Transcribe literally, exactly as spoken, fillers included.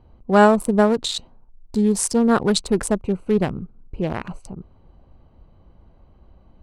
Well, Savelich, do you still not wish to accept your freedom? Pierre asked him.